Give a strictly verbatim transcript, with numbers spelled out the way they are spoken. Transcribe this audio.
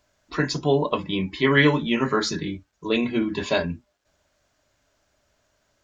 Principal of the Imperial University Linghu Defen.